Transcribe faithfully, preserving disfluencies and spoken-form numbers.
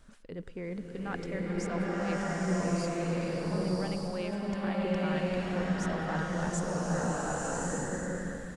it appeared, could not tear himself away from the girls, only running away from time to time to pour himself out a glass of water.